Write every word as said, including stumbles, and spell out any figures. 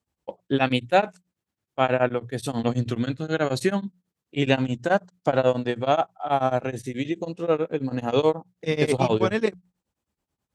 La mitad para lo que son los instrumentos de grabación y la mitad para donde va a recibir y controlar el manejador Eh, esos y audios. ponele,